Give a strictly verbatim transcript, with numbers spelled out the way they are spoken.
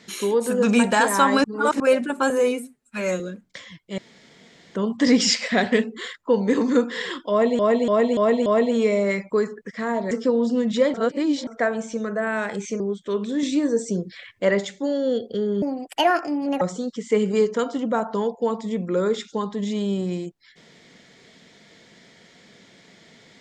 Todas Se as duvidar, sua mãe maquiagens. falou com ele pra fazer isso com ela. Tão triste, cara. Comeu meu. Olha, olha, olha, olha, olha, é coisa. Cara, que eu uso no dia a dia. Que tava em cima da. Em cima, eu uso todos os dias, assim. Era tipo um, um Era um negócio. assim que servia tanto de batom, quanto de blush, quanto de